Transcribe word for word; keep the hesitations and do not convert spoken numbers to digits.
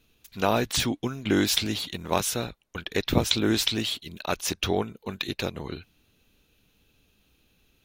Nahezu unlöslich in Wasser und etwas löslich in Aceton und Ethanol.